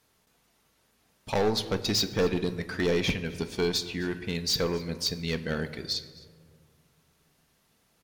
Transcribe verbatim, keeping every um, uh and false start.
Poles participated in the creation of the first European settlements in the Americas.